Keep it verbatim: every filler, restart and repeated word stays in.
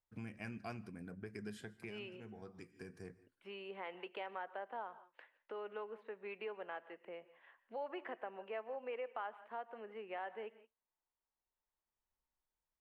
में एंड अंत में, नब्बे के दशक के अंत में जी बहुत दिखते थे। जी, हैंडी कैम आता था तो लोग उस पे वीडियो बनाते थे। वो भी खत्म हो गया। वो मेरे पास था तो मुझे याद है